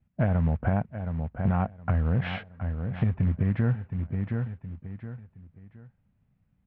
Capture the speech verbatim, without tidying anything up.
Animal Pat, Animal Pat, not Irish, Irish. Anthony Bajer, Anthony Bajer, Anthony Bajer, Anthony Bajer.